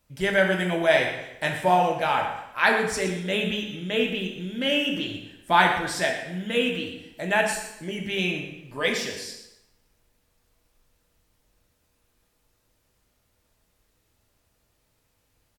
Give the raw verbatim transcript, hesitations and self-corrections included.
give everything away, and follow God. I would say maybe, maybe, maybe five percent, maybe. And that's me being gracious.